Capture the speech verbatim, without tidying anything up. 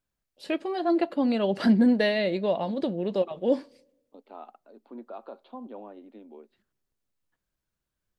슬픔의 삼각형이라고 봤는데 이거 아무도 모르더라고. 어, 다 보니까 아까 처음 영화 이름이 뭐였지?